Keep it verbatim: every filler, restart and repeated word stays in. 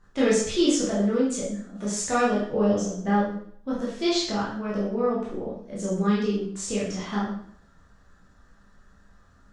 There is peace with anointing of the scarlet oils of Bel, with the fish god where the whirlpool is a winding stair to hell.